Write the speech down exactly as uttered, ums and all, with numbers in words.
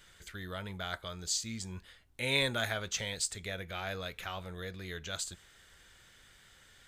three running back on the season, and I have a chance to get a guy like Calvin Ridley or Justin